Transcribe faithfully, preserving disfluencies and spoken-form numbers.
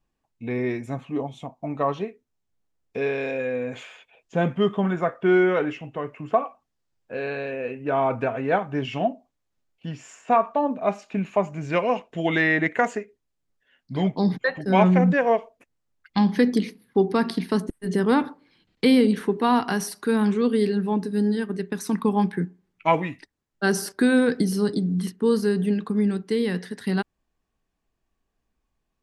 Les influenceurs engagés, euh, c'est un peu comme les acteurs, les chanteurs et tout ça. Euh, Il y a derrière des gens qui s'attendent à ce qu'ils fassent des erreurs pour les, les casser. Donc, En il ne fait, faut pas faire euh, d'erreur. en fait, il faut pas qu'ils fassent des erreurs et il faut pas à ce qu'un jour ils vont devenir des personnes corrompues. Ah oui, Parce que ils, ont- ils disposent d'une communauté euh, très très large.